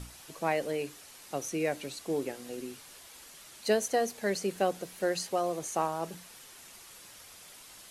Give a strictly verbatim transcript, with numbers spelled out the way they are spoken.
Quietly, "I'll see you after school, young lady." Just as Percy felt the first swell of a sob,